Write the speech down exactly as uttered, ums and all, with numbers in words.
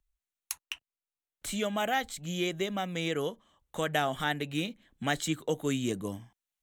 Tiyo marach gi yedhe mamero koda ohandgi ma chik ok oyiego.